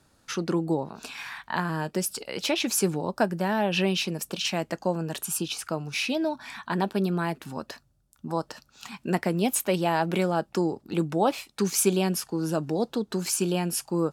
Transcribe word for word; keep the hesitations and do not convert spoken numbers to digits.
другого. А, то есть чаще всего, когда женщина встречает такого нарциссического мужчину, она понимает, вот, вот, наконец-то я обрела ту любовь, ту вселенскую заботу, ту вселенскую